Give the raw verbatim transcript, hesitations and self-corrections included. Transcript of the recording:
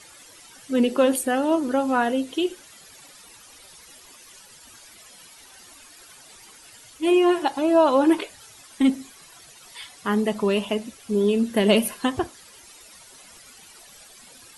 ونيكول سوا، برافو عليكي. ايوه ايوه وانا كمان. عندك واحد اتنين تلاتة.